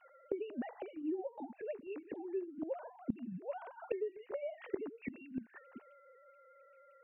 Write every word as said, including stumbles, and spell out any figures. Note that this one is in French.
Les matériaux employés sont le bois, les bois, le fer, le cuivre.